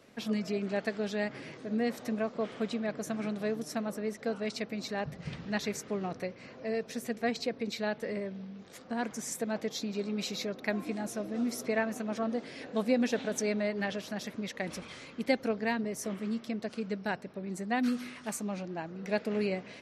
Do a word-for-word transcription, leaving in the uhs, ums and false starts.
Ważny dzień, dlatego że my w tym roku obchodzimy jako Samorząd Województwa Mazowieckiego dwadzieścia pięć lat naszej wspólnoty. Przez te dwadzieścia pięć lat bardzo systematycznie dzielimy się środkami finansowymi, wspieramy samorządy, bo wiemy, że pracujemy na rzecz naszych mieszkańców. I te programy są wynikiem takiej debaty pomiędzy nami a samorządami. Gratuluję